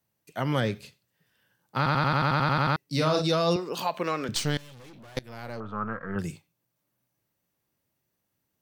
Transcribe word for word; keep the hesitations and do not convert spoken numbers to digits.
I'm like, ah, y'all, y'all hopping on the train late, but glad I was on it early.